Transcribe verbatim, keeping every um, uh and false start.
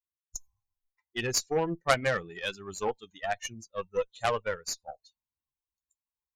It has formed primarily as a result of the actions of the Calaveras Fault.